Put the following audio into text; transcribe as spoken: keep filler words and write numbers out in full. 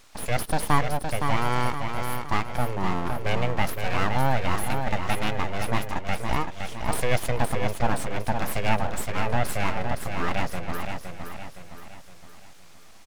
Si esto es algo que ya está como bien investigado y ya siempre tienen la misma estrategia, o sigue siendo como un conocimiento que sigue evolucionando y sigue habiendo como áreas de